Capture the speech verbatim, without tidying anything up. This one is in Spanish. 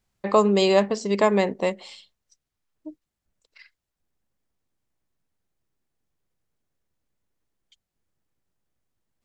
conmigo específicamente.